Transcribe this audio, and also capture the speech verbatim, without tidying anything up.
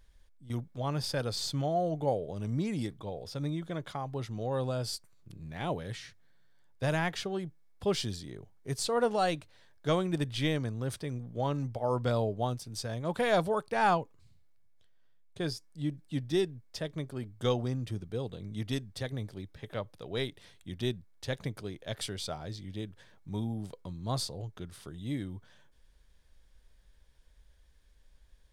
You want to set a small goal, an immediate goal, something you can accomplish more or less now-ish that actually pushes you. It's sort of like going to the gym and lifting one barbell once and saying, okay, I've worked out. Because you you did technically go into the building. You did technically pick up the weight. You did technically exercise. You did move a muscle. Good for you.